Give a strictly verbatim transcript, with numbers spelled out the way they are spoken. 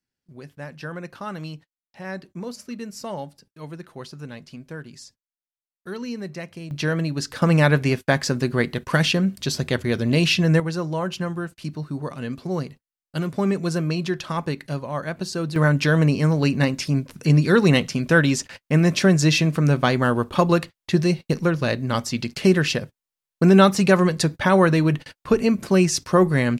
with that German economy had mostly been solved over the course of the nineteen thirties. Early in the decade, Germany was coming out of the effects of the Great Depression, just like every other nation, and there was a large number of people who were unemployed. Unemployment was a major topic of our episodes around Germany in the late nineteenth, in the early nineteen thirties, and the transition from the Weimar Republic to the Hitler-led Nazi dictatorship. When the Nazi government took power, they would put in place programs